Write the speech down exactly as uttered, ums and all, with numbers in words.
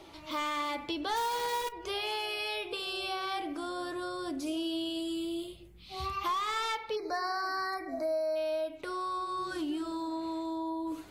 Happy birthday, dear Guruji. Happy birthday to you.